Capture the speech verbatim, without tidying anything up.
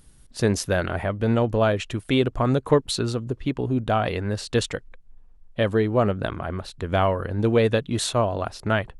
Since then I have been obliged to feed upon the corpses of the people who die in this district. Every one of them I must devour in the way that you saw last night.